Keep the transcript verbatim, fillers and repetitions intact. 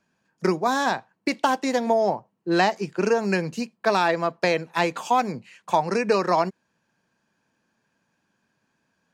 หรือว่าปิดตาตีแตงโมและอีกเรื่องหนึ่งที่กลายมาเป็นไอคอนของฤดูร้อน